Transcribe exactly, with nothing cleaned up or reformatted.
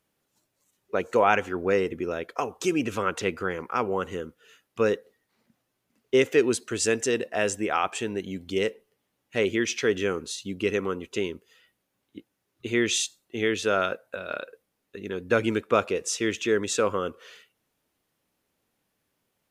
like go out of your way to be like, oh, give me Devontae Graham. I want him. But if it was presented as the option that you get, hey, here's Trey Jones, you get him on your team. Here's here's uh, uh you know Dougie McBuckets. Here's Jeremy Sohan.